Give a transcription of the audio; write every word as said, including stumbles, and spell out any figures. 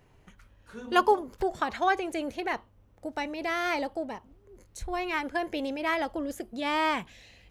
แล้วกูกูขอโทษจริงๆที่แบบกูไปไม่ได้แล้วกูแบบช่วยงานเพื่อนปีนี้ไม่ได้แล้วกูรู้สึกแย่